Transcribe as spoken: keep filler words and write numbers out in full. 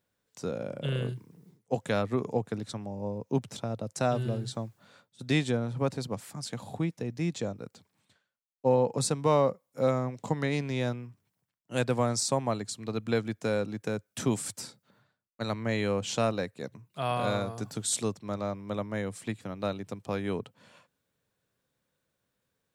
mm. åka, åka liksom och uppträda, tävla mm. liksom. Så D J:n, så bara tänkte jag bara, fan ska jag skita i D J-andet? Och, och sen bara um, kom jag in i en, det var en sommar liksom, där det blev lite, lite tufft mellan mig och kärleken. Ah. Uh, det tog slut mellan, mellan mig och flickvännen där en liten period.